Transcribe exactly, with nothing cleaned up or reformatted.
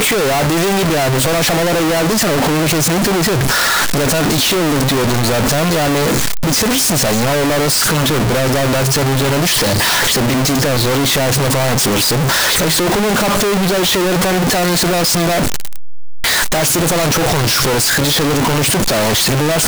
geçiyor ya, dediğim gibi yani son aşamalara geldiysen okulunu kesinlikle bitir. Zaten iki yıllık diyordum zaten, yani bitirirsin sen ya, onlarda sıkıntı yok. Biraz daha derslerin üzerine düşse işte bittikten sonra iş hayatına falan atılırsın. İşte okulun kaptığı güzel şeylerden bir tanesi de aslında dersleri falan çok konuştuk, böyle sıkıcı şeyleri konuştuk da işte üniversite